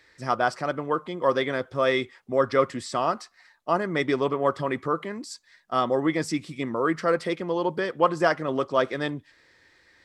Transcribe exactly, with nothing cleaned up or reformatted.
how that's kind of been working? Or are they going to play more Joe Toussaint on him, maybe a little bit more Tony Perkins? Um, or are we going to see Keegan Murray try to take him a little bit? What is that going to look like? And then